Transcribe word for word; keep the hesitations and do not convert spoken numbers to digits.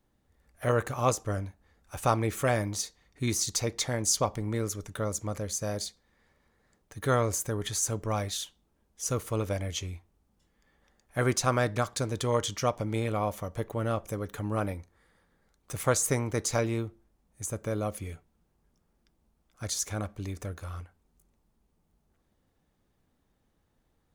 Erica Osborne, a family friend who used to take turns swapping meals with the girl's mother, said, "The girls, they were just so bright, so full of energy. Every time I knocked on the door to drop a meal off or pick one up, they would come running. The first thing they tell you is that they love you. I just cannot believe they're gone."